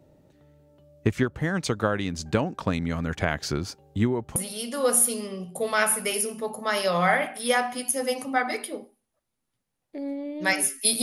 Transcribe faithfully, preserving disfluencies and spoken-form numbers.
If your parents or guardians don't claim you on their taxes, you will put... assim, com uma acidez um pouco maior, e a pizza vem com barbecue. Hum. Mas... E,